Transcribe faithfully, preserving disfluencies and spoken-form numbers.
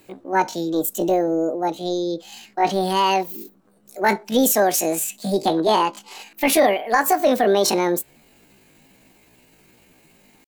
what he needs to do, what he what he have, what resources he can get. For sure, lots of information. Um,